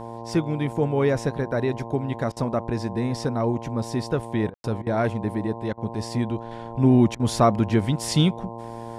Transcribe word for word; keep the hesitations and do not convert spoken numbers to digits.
segundo informou a Secretaria de Comunicação da Presidência na última sexta-feira. Essa viagem deveria ter acontecido no último sábado, dia vinte e cinco,